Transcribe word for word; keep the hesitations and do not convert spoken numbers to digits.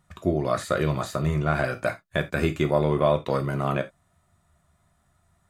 kuulaessa ilmassa niin läheltä, että hiki valui valtoimenaan ja